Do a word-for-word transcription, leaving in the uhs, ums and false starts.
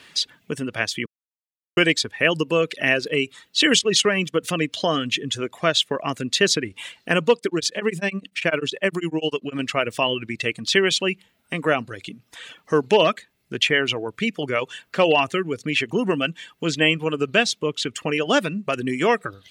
within the past few months. Critics have hailed the book as a seriously strange but funny plunge into the quest for authenticity, and a book that risks everything, shatters every rule that women try to follow to be taken seriously, and groundbreaking. Her book, The Chairs Are Where People Go, co-authored with Misha Gluberman, was named one of the best books of twenty eleven by The New Yorker.